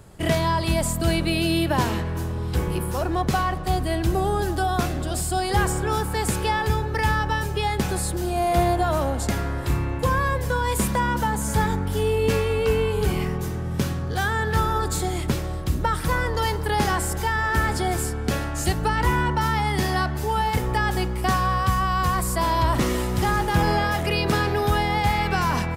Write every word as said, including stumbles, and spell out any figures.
Real y estoy viva y formo parte del mundo. Yo soy las luces que alumbraban bien tus miedos cuando estabas aquí. La noche bajando entre las calles se paraba en la puerta de casa. Cada